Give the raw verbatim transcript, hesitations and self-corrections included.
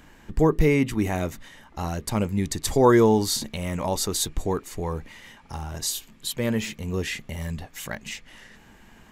Support page, we have a ton of new tutorials and also support for uh, Spanish, English, and French.